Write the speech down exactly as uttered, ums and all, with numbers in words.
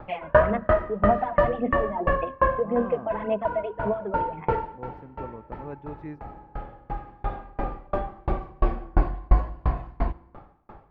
रहता है ना, वो बहुत आसानी से समझा देते हैं क्योंकि उनके पढ़ाने का तरीका बहुत बढ़िया है, बहुत सिंपल होता है। मतलब जो चीज